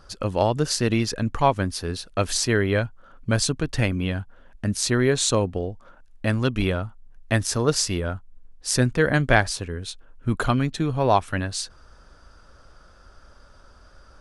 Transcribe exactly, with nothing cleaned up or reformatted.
of all the cities and provinces of Syria, Mesopotamia, and Syria Sobal, and Libya, and Cilicia, sent their ambassadors, who coming to Holofernes